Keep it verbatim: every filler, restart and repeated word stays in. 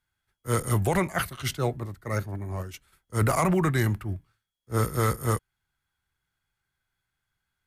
uh, uh, worden achtergesteld met het krijgen van een huis. Uh, de armoede neemt toe. Uh, uh, uh,